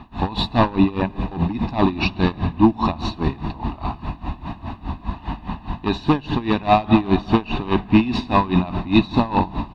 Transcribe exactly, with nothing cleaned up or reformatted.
postao je obitalište Duha Svetoga. Jer sve što je radio i sve što je pisao i napisao,